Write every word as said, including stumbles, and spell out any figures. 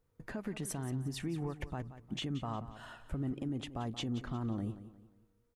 The cover design was reworked by Jim Bob from an image by Jim Connolly.